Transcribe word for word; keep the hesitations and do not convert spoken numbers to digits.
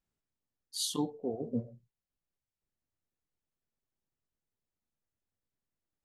Socorro.